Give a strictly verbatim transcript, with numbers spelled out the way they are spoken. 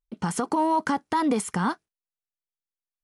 パソコンを買ったんですか？